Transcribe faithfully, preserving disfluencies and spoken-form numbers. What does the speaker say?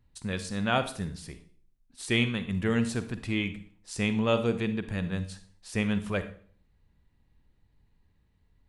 and obstinacy. Same endurance of fatigue, same love of independence, same inflexibility.